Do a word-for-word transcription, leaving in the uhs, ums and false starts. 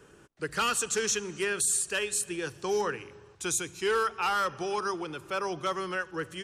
The Constitution gives states the authority to secure our border when the federal government refuses